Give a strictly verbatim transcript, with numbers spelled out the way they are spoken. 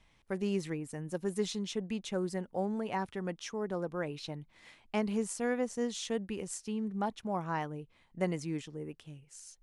For these reasons, a physician should be chosen only after mature deliberation, and his services should be esteemed much more highly than is usually the case.